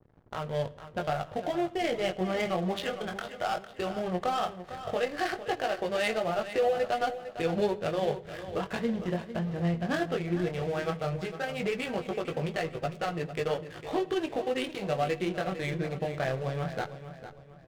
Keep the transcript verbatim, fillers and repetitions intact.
あのだからここのせいでこの映画面白くなかったって思うのか、これがあったからこの映画笑って終われたなって思うかの分かれ道だったんじゃないかなというふうに思います。あの実際にレビューもちょこちょこ見たりとかしたんですけど、本当にここで意見が割れていたなというふうに今回思いました。